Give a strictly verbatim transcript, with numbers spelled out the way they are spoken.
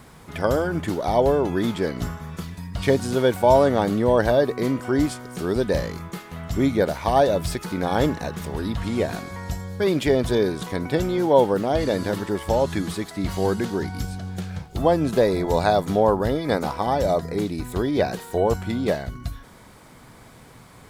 Turn to our region. Chances of it falling on your head increase through the day. We get a high of sixty-nine at three p.m. Rain chances continue overnight and temperatures fall to sixty-four degrees. Wednesday will have more rain and a high of eighty-three at four p.m.